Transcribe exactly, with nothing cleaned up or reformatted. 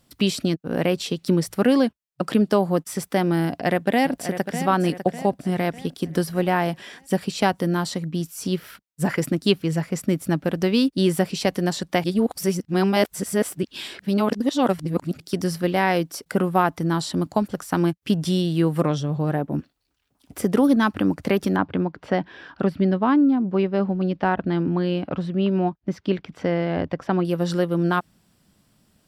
успішні речі, які ми створили. Окрім того, системи РЕБ-РЕР – це так званий окопний реп, який дозволяє захищати наших бійців, захисників і захисниць на передовій і захищати нашу техніку, які дозволяють керувати нашими комплексами під дією ворожого ребу. Це другий напрямок. Третій напрямок – це розмінування, бойове гуманітарне. Ми розуміємо, наскільки це так само є важливим напрямком.